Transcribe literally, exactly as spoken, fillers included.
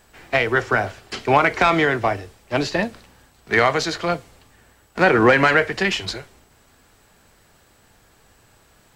Hey, Riff Raff, if you want to come, you're invited. You understand? The Officers Club? That'll ruin my reputation, sir.